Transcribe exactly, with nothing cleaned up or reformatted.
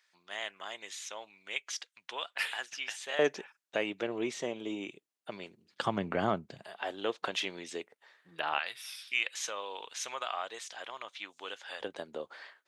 Man, mine is so mixed. But as you said, that you've been recently, I mean, common ground. I love country music. Nice. Yeah, so some of the artists, I don't know if you would have heard of them though.